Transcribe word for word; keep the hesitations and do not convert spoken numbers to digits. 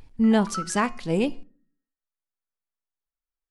Not exactly.